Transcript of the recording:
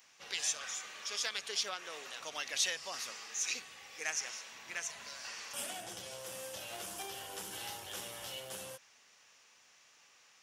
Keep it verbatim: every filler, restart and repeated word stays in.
pesos. Yo ya me estoy llevando una. Como el caché de sponsor. Sí, gracias. Gracias.